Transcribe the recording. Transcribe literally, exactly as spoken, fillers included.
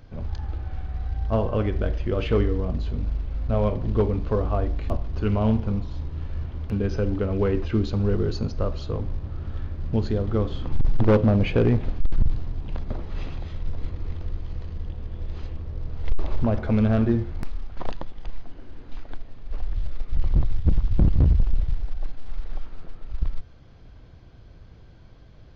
No. I'll, I'll get back to you. I'll show you around soon. Now I'm going for a hike up to the mountains, and they said we're gonna wade through some rivers and stuff, so we'll see how it goes. I brought my machete. Might come in handy.